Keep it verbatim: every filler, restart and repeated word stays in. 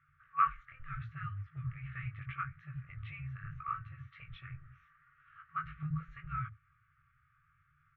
asking ourselves what we find attractive in Jesus and his teachings, and focusing our